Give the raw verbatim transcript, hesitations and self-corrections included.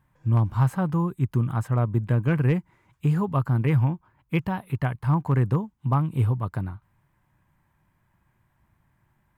ᱱᱚᱣᱟ ᱵᱷᱟᱥᱟ ᱫᱚ ᱤᱛᱩᱱ ᱟᱥᱲᱟ ᱵᱤᱨᱫᱟᱹᱜᱟᱲ ᱨᱮ ᱮᱦᱚᱵ ᱟᱠᱟᱱ ᱨᱮᱦᱚᱸ ᱮᱴᱟᱜ ᱮᱴᱟᱜ ᱴᱷᱟᱣ ᱠᱚᱨᱮ ᱫᱚ ᱵᱟᱝ ᱮᱦᱚᱵ ᱟᱠᱟᱱᱟ ᱾